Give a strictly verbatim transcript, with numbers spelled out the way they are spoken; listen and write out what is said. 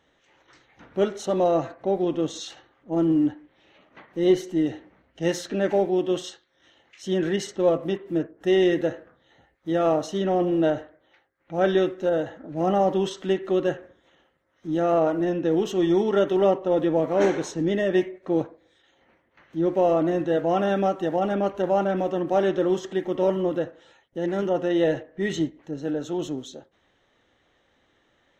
Põltsamaa kogudus on Eesti keskne kogudus, siin ristuvad mitmed teed ja siin on paljud vanad usklikud ja nende usu juured ulatuvad juba kaugesse minevikku. Juba nende vanemad ja vanemate vanemad on paljudel usklikud olnud ja nõnda teie püsite selles usus.